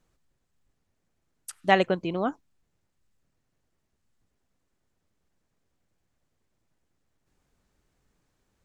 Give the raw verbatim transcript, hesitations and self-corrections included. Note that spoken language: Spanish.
Dale, continúa.